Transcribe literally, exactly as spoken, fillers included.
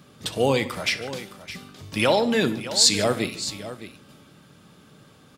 Toy Crusher. The all-new C R V.